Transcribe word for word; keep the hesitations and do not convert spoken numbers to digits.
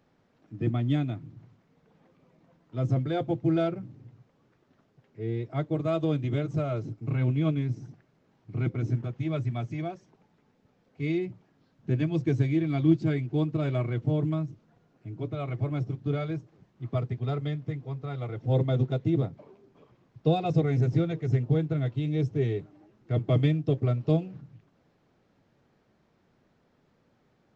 de mañana. La Asamblea Popular eh, ha acordado en diversas reuniones representativas y masivas que tenemos que seguir en la lucha en contra de las reformas, en contra de las reformas estructurales y particularmente en contra de la reforma educativa. Todas las organizaciones que se encuentran aquí en este campamento plantón